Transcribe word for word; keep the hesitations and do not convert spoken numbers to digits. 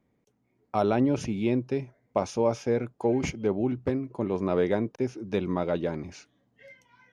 Al año siguiente pasó a ser coach de bullpen con los Navegantes del Magallanes.